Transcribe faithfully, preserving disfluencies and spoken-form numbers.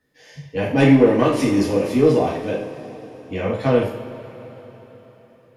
You know, maybe we're a month in is what it feels like, but, you know, we're kind of